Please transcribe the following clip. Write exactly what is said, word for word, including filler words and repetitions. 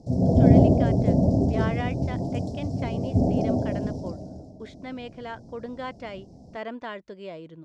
ചുഴലിക്കാറ്റ് വ്യാഴാഴ്ച തെക്കൻ ചൈനീസ് തീരം കടന്നപ്പോൾ ഉഷ്ണമേഖലാ കൊടുങ്കാറ്റായി തരംതാഴ്ത്തുകയായിരുന്നു.